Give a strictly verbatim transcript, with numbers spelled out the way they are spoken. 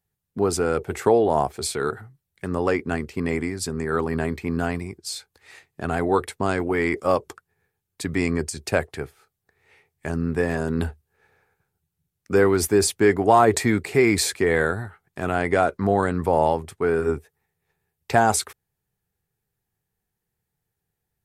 was a patrol officer in the late nineteen eighties and the early nineteen nineties, and I worked my way up to being a detective. And then there was this big Y two K scare, and I got more involved with task